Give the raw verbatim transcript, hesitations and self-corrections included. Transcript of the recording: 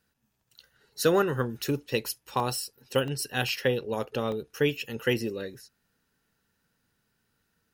Someone from Toothpicks Posse threatens Ashtray, Lockdog, Preach and Crazy Legs.